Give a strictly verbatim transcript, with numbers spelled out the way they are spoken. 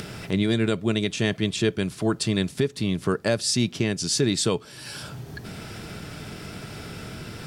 and you ended up winning a championship in fourteen and fifteen for F C Kansas City. So